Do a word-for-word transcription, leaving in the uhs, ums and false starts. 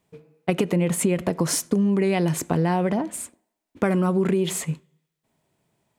hay que tener cierta costumbre a las palabras para no aburrirse.